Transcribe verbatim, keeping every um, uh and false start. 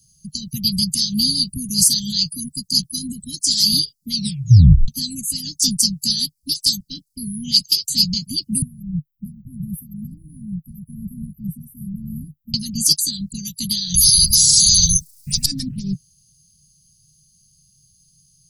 ต่อประเด็นดังกล่าวนี้ผู้โดยสารหลายคนก็เกิดความบ่พอใจในอย่างทางรถไฟลาวจีนจำกัดมีการปรับปรุงและแก้ไขแบบรีบด่วนในวันที่สิบสามกรกฎาคมนี้ว่า